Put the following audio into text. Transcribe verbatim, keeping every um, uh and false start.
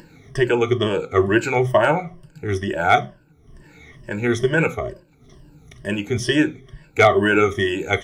Take a look at the original file. Here's the app, and here's the minified. And you can see it got rid of the